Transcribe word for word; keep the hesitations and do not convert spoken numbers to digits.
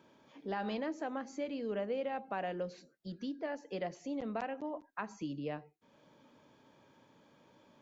La amenaza más seria y duradera para los hititas era sin embargo Asiria.